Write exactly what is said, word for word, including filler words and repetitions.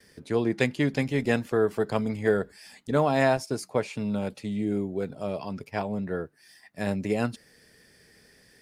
Julie, thank you. Thank you again for, for coming here. You know, I asked this question uh, to you when uh, on the calendar, and the answer